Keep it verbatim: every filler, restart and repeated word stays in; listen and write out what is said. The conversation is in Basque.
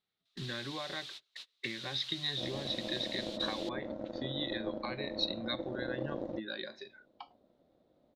Naruarrak hegazkinez joan zitezkeen Hawaii, Fiji edo are Singapurreraino bidaiatzera.